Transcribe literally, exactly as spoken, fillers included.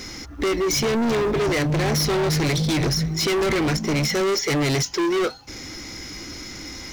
Perdición y Hombre de Atrás son los elegidos, siendo remasterizados en el estudio